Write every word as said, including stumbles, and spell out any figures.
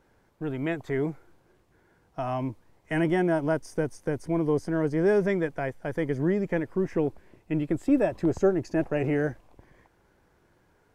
really meant to. Um, and again, that, that's that's that's one of those scenarios. The other thing that I, I think is really kind of crucial, and you can see that to a certain extent right here.